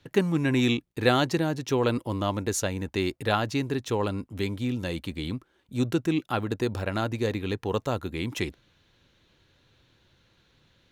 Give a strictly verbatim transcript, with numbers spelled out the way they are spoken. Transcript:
വടക്കൻ മുന്നണിയിൽ, രാജരാജ ചോളൻ ഒന്നാമന്റെ സൈന്യത്തെ രാജേന്ദ്ര ചോളൻ വെങ്കിയിൽ നയിക്കുകയും യുദ്ധത്തിൽ അവിടത്തെ ഭരണാധികാരികളെ പുറത്താക്കുകയും ചെയ്തു.